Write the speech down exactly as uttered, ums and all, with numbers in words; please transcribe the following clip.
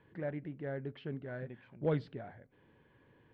Clarity क्या है, Dickson क्या है, वॉइस क्या है।